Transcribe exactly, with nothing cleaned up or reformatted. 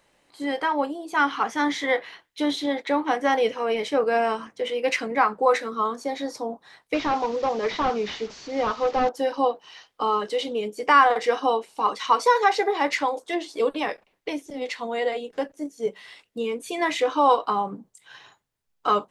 是，但我印象好像是就是《甄嬛传》里头也是有个就是一个成长过程，好像先是从非常懵懂的少女时期，然后到最后，呃，就是年纪大了之后，好好像她是不是还成就是有点类似于成为了一个自己年轻的时候，嗯、呃。呃